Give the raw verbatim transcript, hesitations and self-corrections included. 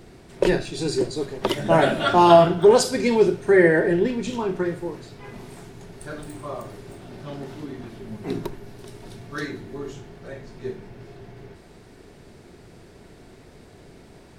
Yeah, she says yes. Okay. All right. Um, but let's begin with a prayer. And Lee, would you mind praying for us? Heavenly Father, we come before you this morning. Praise, worship, thanksgiving.